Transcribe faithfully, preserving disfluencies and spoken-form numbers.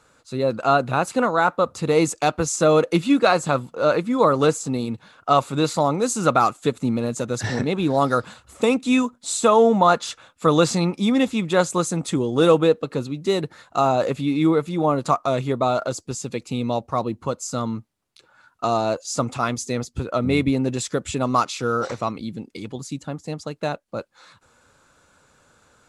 So yeah, uh, that's going to wrap up today's episode. If you guys have, uh, if you are listening uh, for this long, this is about fifty minutes at this point, maybe longer. Thank you so much for listening. Even if you've just listened to a little bit, because we did, uh, if you, you if you want to talk, uh, hear about a specific team, I'll probably put some uh, some timestamps, uh, maybe in the description. I'm not sure if I'm even able to see timestamps like that, but